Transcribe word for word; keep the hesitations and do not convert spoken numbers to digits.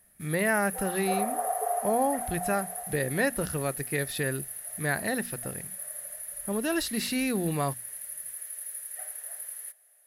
מאה אתרים, או פריצה באמת רחבת היקף של מאה אלף אתרים. המודל השלישי הוא מערכות